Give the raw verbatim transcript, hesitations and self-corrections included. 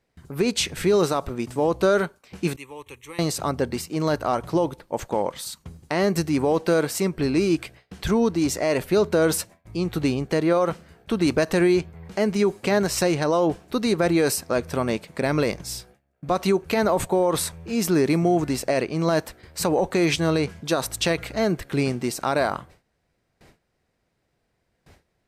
which fills up with water if the water drains under this inlet are clogged, of course. And the water simply leak through these air filters into the interior to the battery, and you can say hello to the various electronic gremlins. But you can of course easily remove this air inlet, so occasionally just check and clean this area.